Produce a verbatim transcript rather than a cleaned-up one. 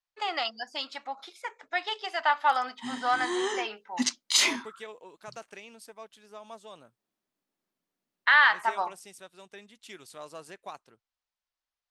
Entendendo, assim, tipo, que que você, por que que você tá falando, tipo, zonas de tempo? É porque o, cada treino você vai utilizar uma zona. Ah, exemplo, tá bom. Assim, você vai fazer um treino de tiro, você vai usar Z quatro.